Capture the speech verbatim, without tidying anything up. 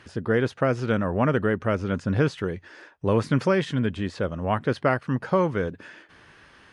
He's the greatest president, or one of the great presidents in history. Lowest inflation in the G seven, walked us back from COVID.